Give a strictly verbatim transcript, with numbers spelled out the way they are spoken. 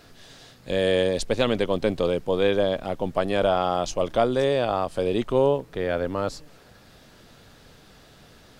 Eh, especialmente contento de poder eh, acompañar a su alcalde, a Federico, que además